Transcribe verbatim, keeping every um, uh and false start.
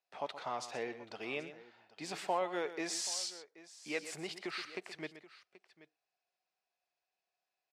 Podcast-Helden drehen. Diese Folge ist jetzt nicht gespickt mit